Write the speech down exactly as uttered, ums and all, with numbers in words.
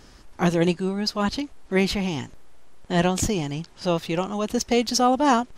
Are there any gurus watching? Raise your hand. I don't see any, so if you don't know what this page is all about,